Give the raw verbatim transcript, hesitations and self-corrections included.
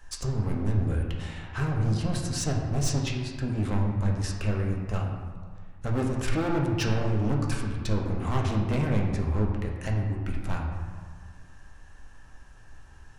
Still remembered how he used to send messages to Yvonne by this carrier done, and with a thrill of joy looked for the token, hardly daring to hope that any would be found.